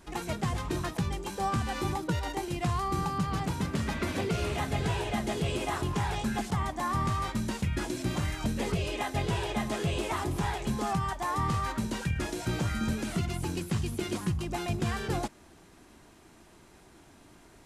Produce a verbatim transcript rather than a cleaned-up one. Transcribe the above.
Recetar, al son de mi toada todos van a delirar. Delira, delira, delira, chica encantada. Delira, delira, delira, al son de mi toada. Siki, siki, siki, siki, siki, ven meneando.